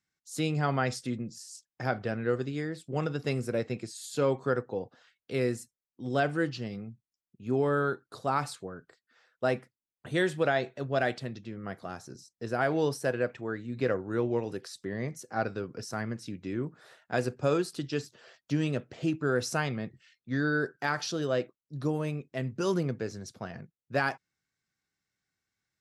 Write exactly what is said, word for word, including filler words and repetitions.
seeing how my students have done it over the years, one of the things that I think is so critical is leveraging your classwork. Like, here's what I what I tend to do in my classes is I will set it up to where you get a real world experience out of the assignments you do, as opposed to just doing a paper assignment. You're actually like going and building a business plan that